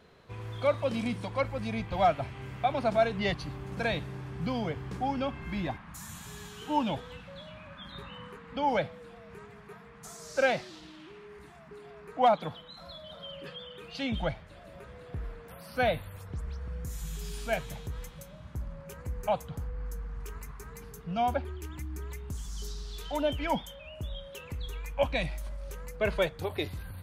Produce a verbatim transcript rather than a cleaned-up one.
Corpo diritto, corpo diritto, guarda. Vamos a fare dieci, tre, due, uno, via. uno, due, tre, quattro, cinque, sei, sette, otto, nove, uno in più. Ok, perfetto, ok.